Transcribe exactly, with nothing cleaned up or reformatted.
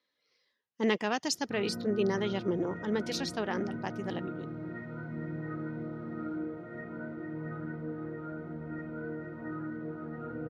En acabat està previst un dinar de germanor al mateix restaurant del pati de la biblioteca.